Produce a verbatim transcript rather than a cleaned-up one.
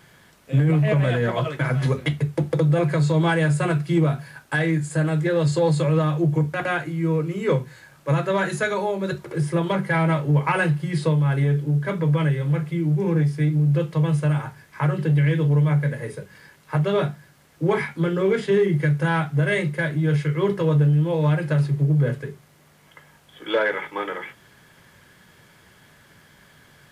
dalka Soomaaliya sanadkiiba ay sanadyada soo socda u kordhaa iyo niyo bal hadaba isaga oo isla markaana uu calankii Soomaaliyeed uu ka babanayo markii ugu horeysay muddo toban sano ah xarunta jamciyadda qurumaha ka dhaxaysa hadaba wax ma nooga sheegi kartaa dareenka iyo shucuurta wadannimo oo arintaasi kugu beertay bismillaahir rahmaanir rahiim